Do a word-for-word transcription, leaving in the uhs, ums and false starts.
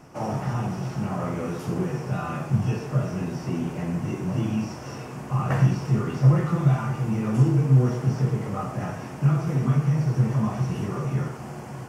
all kinds of scenarios with uh, this presidency and these uh, these theories. I want to come back and get a little bit more specific about that. Now, I'll tell you, Mike Pence is going to come off as a hero here.